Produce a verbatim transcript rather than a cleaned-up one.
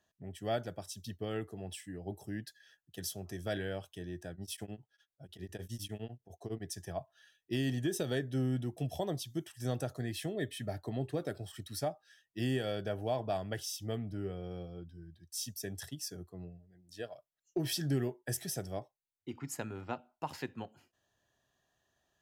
Donc, tu vois, de la partie people, comment tu recrutes, quelles sont tes valeurs, quelle est ta mission, euh, quelle est ta vision pour Com, et cetera. Et l'idée, ça va être de, de comprendre un petit peu toutes les interconnexions et puis bah, comment toi, tu as construit tout ça et euh, d'avoir bah, un maximum de, euh, de, de tips and tricks, euh, comme on aime dire, au fil de l'eau. Est-ce que ça te va ? Écoute, ça me va parfaitement.